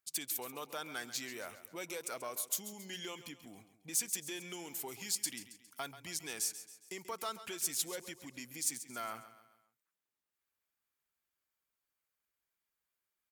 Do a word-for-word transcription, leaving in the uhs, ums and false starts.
state for northern Nigeria wey get about two million people. The city dey known for history and business. Important places where people dey visit na